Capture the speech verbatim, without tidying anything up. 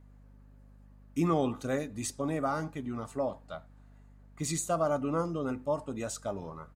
Inoltre disponeva anche di una flotta, che si stava radunando nel porto di Ascalona.